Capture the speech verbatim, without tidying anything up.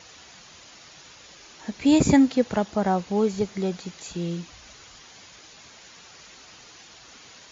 Песенки про паровозик для детей.